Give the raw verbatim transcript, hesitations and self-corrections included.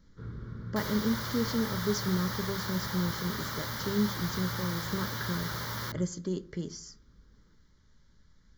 But an implication of this remarkable transformation is that change in Singapore has not occurred at a sedate pace.